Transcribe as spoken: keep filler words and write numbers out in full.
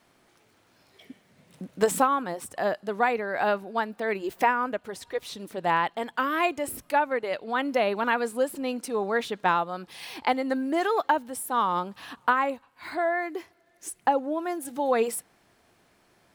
The psalmist, uh, the writer of one thirty, found a prescription for that, and I discovered it one day when I was listening to a worship album, and in the middle of the song, I heard a woman's voice